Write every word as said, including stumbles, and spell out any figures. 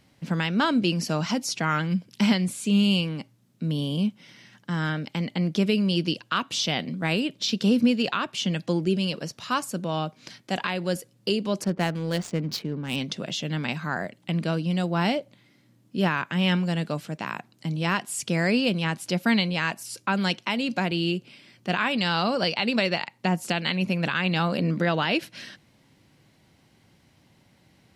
For my mom being so headstrong and seeing me um, and, and giving me the option, right? She gave me the option of believing it was possible, that I was able to then listen to my intuition and my heart and go, you know what? Yeah, I am going to go for that. And yeah, it's scary, and yeah, it's different. And yeah, it's unlike anybody that I know, like anybody that, that's done anything that I know in real life.